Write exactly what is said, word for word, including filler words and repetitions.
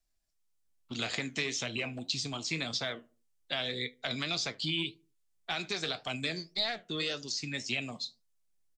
pues la gente salía muchísimo al cine. O sea, eh, al menos aquí, antes de la pandemia, tú veías los cines llenos.